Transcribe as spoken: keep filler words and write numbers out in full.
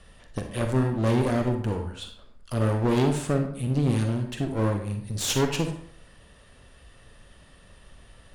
that ever lay out of doors on our way from Indiana to Oregon in search of